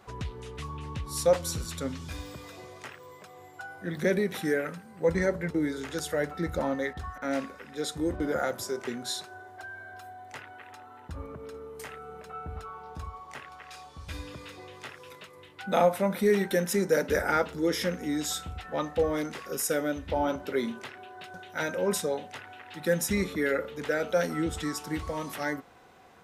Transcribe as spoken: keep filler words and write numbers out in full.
subsystem. You'll get it here. What you have to do is just right click on it and just go to the app settings. Now from here you can see that the app version is one point seven point three, and also you can see here the data used is three point five